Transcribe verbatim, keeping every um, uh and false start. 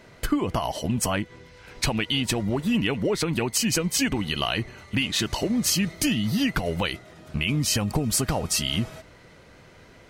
特大洪灾，成为一九五一年我省有气象记录以来历史同期第一高位，民乡公司告急。